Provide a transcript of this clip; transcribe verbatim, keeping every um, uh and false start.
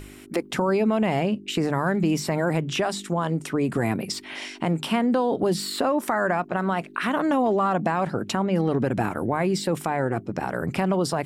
Victoria Monet, she's an R and B singer, had just won three Grammys. And Kendall was so fired up, and I'm like, I don't know a lot about her. Tell me a little bit about her. Why are you so fired up about her? And Kendall was like,